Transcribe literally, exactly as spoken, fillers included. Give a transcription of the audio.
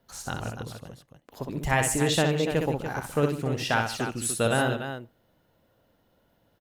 تمرکز کنیم. خب این تاثیرش هم اینه که خب افرادی که اون شخص رو دوست دارن